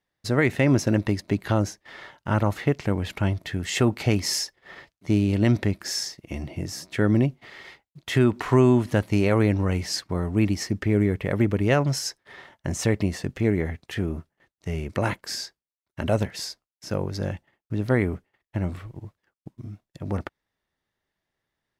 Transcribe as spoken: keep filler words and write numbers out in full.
It's a very famous Olympics because Adolf Hitler was trying to showcase the Olympics in his Germany to prove that the Aryan race were really superior to everybody else and certainly superior to the blacks and others. So it was a, it was a very kind of, well,